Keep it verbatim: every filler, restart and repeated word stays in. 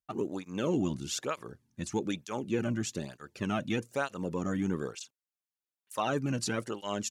Not what we know we'll discover. It's what we don't yet understand or cannot yet fathom about our universe. Five minutes after launch,